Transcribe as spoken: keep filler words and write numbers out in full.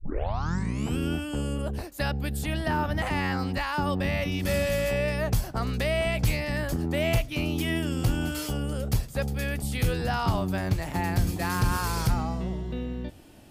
Ooh, so put your loving hand out, baby. I'm begging, begging you. So put your loving hand out.